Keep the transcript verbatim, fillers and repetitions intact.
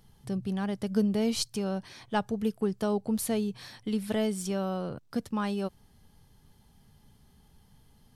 întâmpinare, te gândești la publicul tău, cum să-i livrezi cât mai